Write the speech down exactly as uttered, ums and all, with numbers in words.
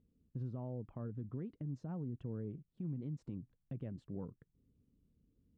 This is all a part of a great and salutary human instinct against work.